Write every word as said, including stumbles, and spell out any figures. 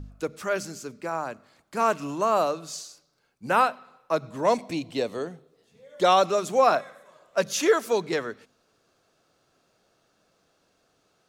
the presence of God. God loves not a grumpy giver. God loves what? A cheerful giver.